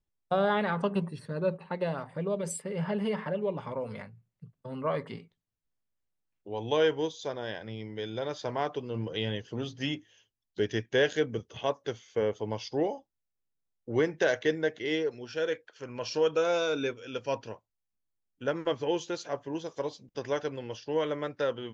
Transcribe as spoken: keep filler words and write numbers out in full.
آه يعني اعتقد الشهادات حاجه حلوه، بس هي- هل هي حلال ولا حرام يعني؟ من رايك ايه؟ والله بص، انا يعني من اللي انا سمعته ان الم- يعني الفلوس دي بتتاخد بتتحط في في مشروع، وانت اكنك ايه مشارك في المشروع ده ل- لفترة. لما بتعوز تسحب فلوسك خلاص انت طلعت من المشروع. لما انت ب-